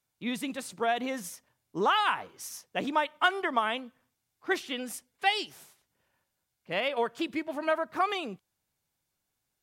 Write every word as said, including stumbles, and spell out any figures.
using to spread his lies, that he might undermine Christians' faith, okay, or keep people from ever coming